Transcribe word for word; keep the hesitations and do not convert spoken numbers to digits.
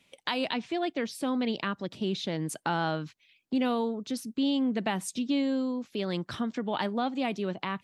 I, I feel like there's so many applications of, you know, just being the best you, feeling comfortable. I love the idea with act